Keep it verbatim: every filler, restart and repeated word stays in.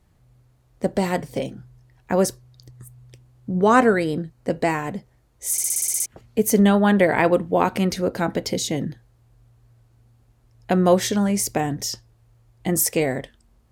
the bad thing. I was watering the bad. It's a no wonder I would walk into a competition emotionally spent and scared.